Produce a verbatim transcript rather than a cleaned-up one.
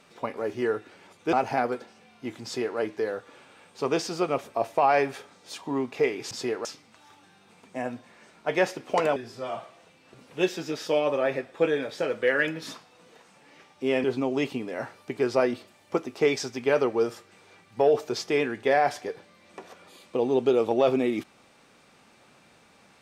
point right here. This does not have it. You can see it right there. So this is a, a five screw case. See it right. And I guess the point out is uh, this is a saw that I had put in a set of bearings, and there's no leaking there because I put the cases together with both the standard gasket but a little bit of eleven eighty.